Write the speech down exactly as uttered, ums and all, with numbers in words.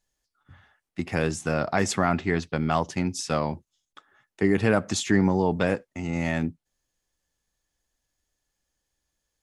because the ice around here has been melting. So figured hit up the stream a little bit and